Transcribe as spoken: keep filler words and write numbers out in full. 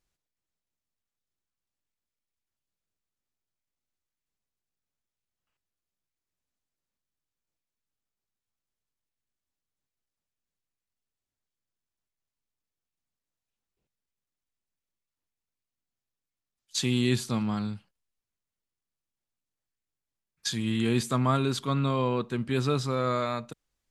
Sí, está mal. Sí, ahí está mal, es cuando te empiezas a